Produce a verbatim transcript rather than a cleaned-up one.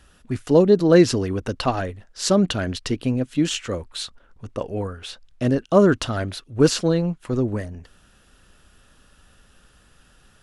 We floated lazily with the tide, sometimes taking a few strokes with the oars, and at other times whistling for the wind.